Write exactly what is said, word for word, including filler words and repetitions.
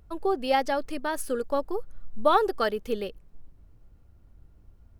ଙ୍କୁ ଦିଆଯାଉଥିବା ଶୁଳ୍କକୁ ବନ୍ଦ କରିଥିଲେ ।